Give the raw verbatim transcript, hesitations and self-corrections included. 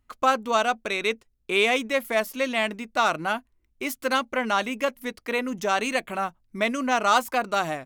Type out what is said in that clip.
ਪੱਖਪਾਤ ਦੁਆਰਾ ਪ੍ਰੇਰਿਤ ਏ ਆਈ ਦੇ ਫੈਸਲੇ ਲੈਣ ਦੀ ਧਾਰਨਾ ਇਸ ਤਰ੍ਹਾਂ ਪ੍ਰਣਾਲੀਗਤ ਵਿਤਕਰੇ ਨੂੰ ਜਾਰੀ ਰੱਖਣਾ ਮੈਨੂੰ ਨਾਰਾਜ਼ ਕਰਦਾ ਹੈ।